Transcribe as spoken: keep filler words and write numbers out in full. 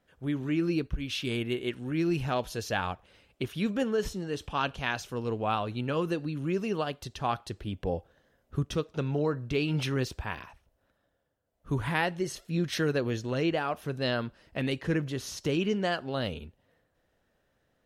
We really appreciate it. It really helps us out. If you've been listening to this podcast for a little while, you know that we really like to talk to people who took the more dangerous path, who had this future that was laid out for them, and they could have just stayed in that lane.